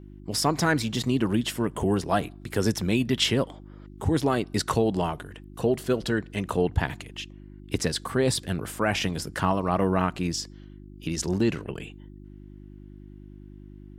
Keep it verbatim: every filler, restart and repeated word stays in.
Well, sometimes you just need to reach for a Coors Light because it's made to chill. Coors Light is cold lagered, cold filtered, and cold packaged. It's as crisp and refreshing as the Colorado Rockies. It is literally